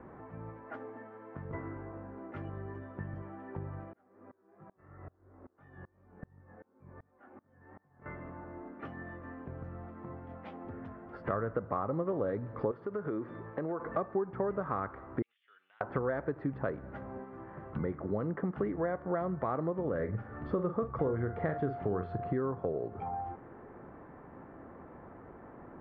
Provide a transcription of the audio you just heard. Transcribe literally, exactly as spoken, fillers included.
Start at the bottom of the leg, close to the hoof, and work upward toward the hock, being sure not to wrap it too tight. Make one complete wrap around bottom of the leg so the hook closure catches for a secure hold.